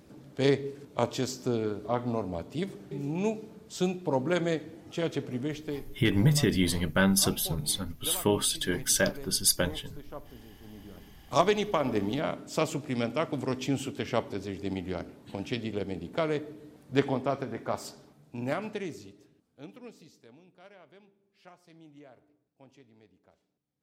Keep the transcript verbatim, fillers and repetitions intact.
pe acest act normativ. Nu sunt probleme ceea ce privește... He admitted using a banned substance and was forced to accept the suspension. A venit pandemia, s-a suplimentat cu vreo cinci sute șaptezeci de milioane concediile medicale decontate de casă. Ne-am trezit într-un sistem în care avem șase miliarde concedii medicale.